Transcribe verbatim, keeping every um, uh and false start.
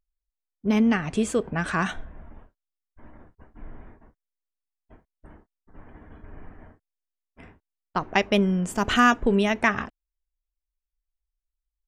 แน่นหนาที่สุดนะคะต่อไปเป็นสภาพภูมิอากาศ